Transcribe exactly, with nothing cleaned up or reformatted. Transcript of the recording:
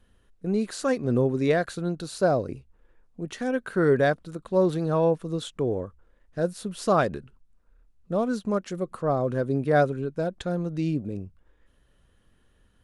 in the excitement over the accident to Sally, which had occurred after the closing hour for the store, had subsided, not as much of a crowd having gathered at that time of the evening,